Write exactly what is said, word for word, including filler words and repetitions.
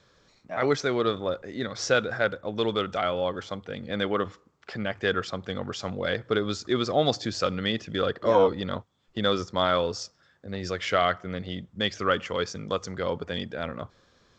No. I wish they would have, you know, said had a little bit of dialogue or something, and they would have connected or something over some way. But it was it was almost too sudden to me to be like, oh, yeah. you know, he knows it's Miles, and then he's like shocked, and then he makes the right choice and lets him go. But then he, I don't know.